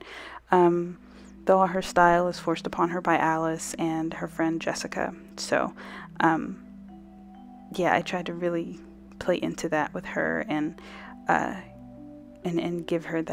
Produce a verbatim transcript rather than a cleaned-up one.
Um, though her style is forced upon her by Alice and her friend Jessica. So, um, yeah, I tried to really play into that with her and, uh, and, and give her that